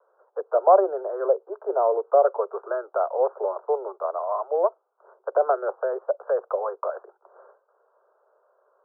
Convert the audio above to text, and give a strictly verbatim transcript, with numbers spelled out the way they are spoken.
että Marinin ei ole ikinä ollut tarkoitus lentää Osloon sunnuntaina aamulla, ja tämä myös seikka oikaisi.